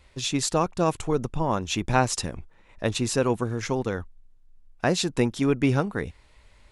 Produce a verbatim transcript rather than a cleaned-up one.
As she stalked off toward the pond, she passed him, and she said over her shoulder, "I should think you would be hungry."